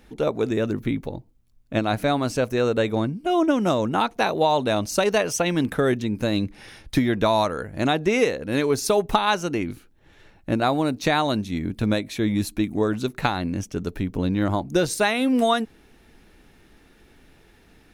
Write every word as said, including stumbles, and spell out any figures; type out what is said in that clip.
up with the other people. And I found myself the other day going, no, no, no, knock that wall down. Say that same encouraging thing to your daughter. And I did, and it was so positive. And I want to challenge you to make sure you speak words of kindness to the people in your home. The same one